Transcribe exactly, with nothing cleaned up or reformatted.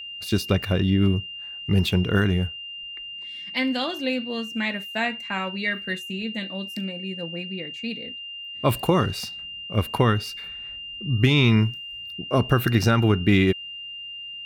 It's just like how you mentioned earlier. And those labels might affect how we are perceived and ultimately the way we are treated. Of course. Of course. Being a perfect example would be